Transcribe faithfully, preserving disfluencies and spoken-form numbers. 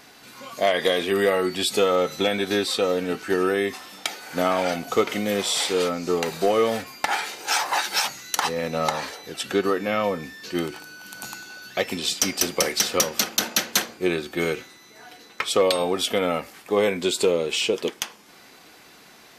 Alright guys, here we are. We just uh, blended this uh, into a puree. Now I'm cooking this uh, into a boil. And uh, it's good right now. And dude, I can just eat this by itself. It is good. So uh, we're just going to go ahead and just uh, shut the